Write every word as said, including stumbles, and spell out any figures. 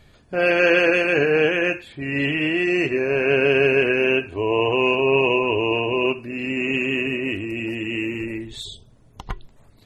et fiet vobis.